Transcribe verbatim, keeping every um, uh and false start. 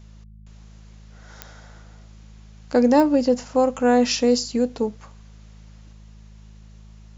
когда выйдет far cry шесть ютуб